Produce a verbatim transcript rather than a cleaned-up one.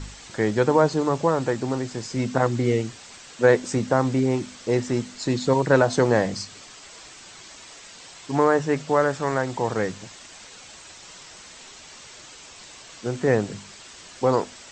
Ok, yo te voy a decir una cuanta y tú me dices si también, re- si también, eh, si, si son relación a eso. Tú me vas a decir cuáles son las incorrectas. ¿No entiendes? Bueno,